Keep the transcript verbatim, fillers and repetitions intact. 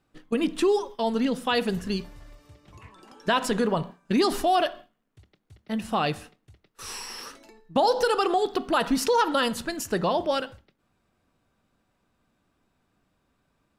We need two on reel five and three. That's a good one. Reel four and five. Both of them are multiplied. We still have nine spins to go, but...